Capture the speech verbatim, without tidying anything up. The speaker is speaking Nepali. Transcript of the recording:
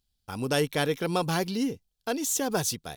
सामुदायिक कार्यक्रममा भाग लिएँ अनि स्याबासी पाएँ।